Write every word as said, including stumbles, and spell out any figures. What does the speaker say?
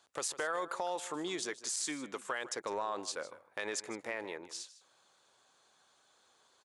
Prospero calls for music to soothe the frantic Alonso and his companions.